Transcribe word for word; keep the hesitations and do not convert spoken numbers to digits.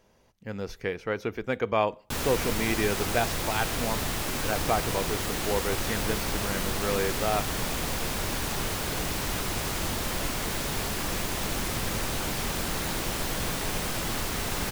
in this case, right? So if you think about social media, the best platform, and I've talked about this before, but it seems Instagram is really the